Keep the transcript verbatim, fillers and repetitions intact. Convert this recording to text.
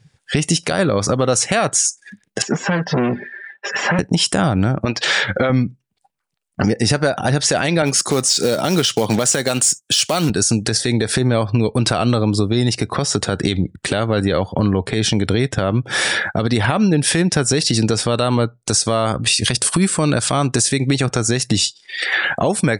richtig geil aus. Aber das Herz, das ist halt, das ist halt nicht da, ne? Und ähm, ich habe ja, ich habe es ja eingangs kurz äh, angesprochen, was ja ganz spannend ist und deswegen der Film ja auch nur unter anderem so wenig gekostet hat, eben klar, weil die auch on Location gedreht haben. Aber die haben den Film tatsächlich, und das war damals, das war, habe ich recht früh von erfahren, deswegen bin ich auch tatsächlich aufmerksam